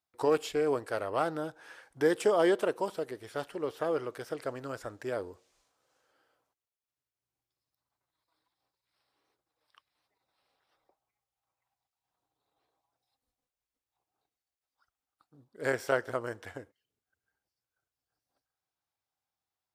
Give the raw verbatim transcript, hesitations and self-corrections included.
coche o en caravana. De hecho, hay otra cosa que quizás tú lo sabes, lo que es el Camino de Santiago. Exactamente.